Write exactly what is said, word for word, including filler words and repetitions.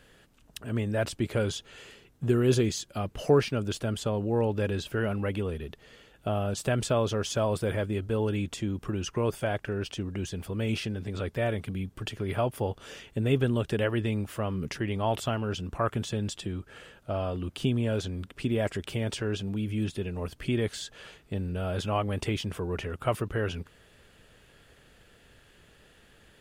I mean, that's because there is a, a portion of the stem cell world that is very unregulated. Uh, stem cells are cells that have the ability to produce growth factors, to reduce inflammation and things like that, and can be particularly helpful. And they've been looked at everything from treating Alzheimer's and Parkinson's to uh, leukemias and pediatric cancers, and we've used it in orthopedics in, uh, as an augmentation for rotator cuff repairs. And